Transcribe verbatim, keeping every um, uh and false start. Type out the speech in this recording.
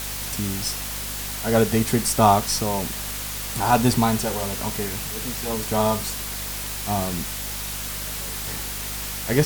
teams. I got a day trade stock, so I had this mindset where like, okay, working sales jobs, um,